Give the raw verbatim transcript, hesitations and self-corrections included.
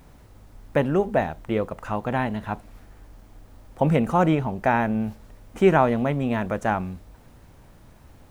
เป็นรูปแบบเดียวกับเขาก็ได้นะครับผมเห็นข้อดีของการที่เรายังไม่มีงานประจ